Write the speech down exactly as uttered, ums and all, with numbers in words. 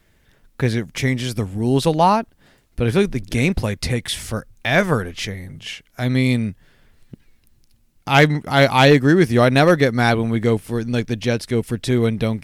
because it changes the rules a lot. But I feel like the gameplay takes forever to change. I mean, I, I I agree with you. I never get mad when we go for like the Jets go for two and don't